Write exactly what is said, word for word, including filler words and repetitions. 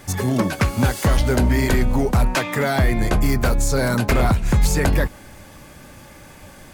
На каждом берегу от окраины и до центра все как